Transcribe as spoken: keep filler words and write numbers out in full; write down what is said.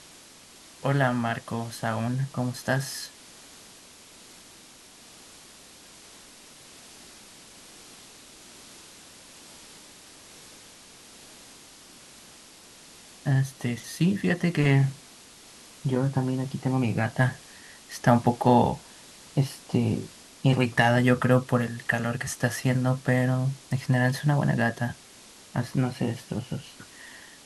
Hola Marco Saúl, ¿cómo estás? Este, sí, fíjate que yo también aquí tengo mi gata. Está un poco, este, irritada, yo creo, por el calor que está haciendo, pero en general es una buena gata. Hace- No hace destrozos.